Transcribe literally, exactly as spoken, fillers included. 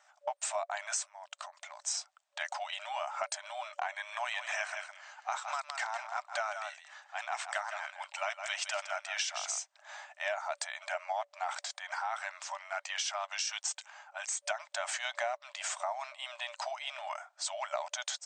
Opfer eines Mordkomplotts. Der Koh-i-Noor hatte nun einen neuen Herren, Ahmad Khan Abdali, ein Afghane und Leibwächter Nadir Shahs. Er hatte in der Mordnacht den Harem von Nadir Shah beschützt. Als Dank dafür gaben die Frauen ihm den Koh-i-Noor. So lautet